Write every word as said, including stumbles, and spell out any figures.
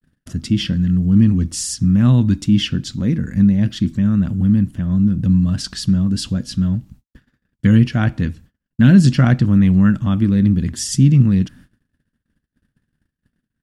the t-shirt, and then the women would smell the t-shirts later, and they actually found that women found the musk smell, the sweat smell, very attractive. Not as attractive when they weren't ovulating, but exceedingly attractive.